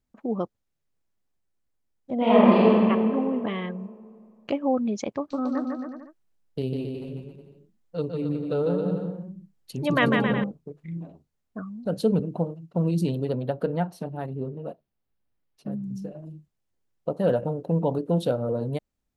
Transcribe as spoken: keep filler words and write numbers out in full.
phù hợp. Cho nên là ngắn thôi và kết hôn thì sẽ tốt hơn đó. Thì ừ, tớ chính nhưng mà mà mà lần trước mình cũng không không nghĩ gì, bây giờ mình đang cân nhắc xem hai cái hướng như vậy. Ừ. Sẽ có thể là không không có cái câu trả lời nhanh